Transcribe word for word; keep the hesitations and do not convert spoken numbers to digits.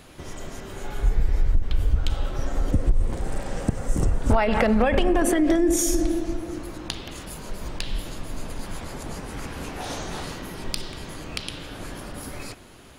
While converting the sentence,